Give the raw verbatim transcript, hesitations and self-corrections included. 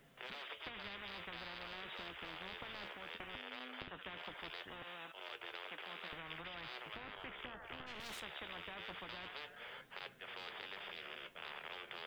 Broj.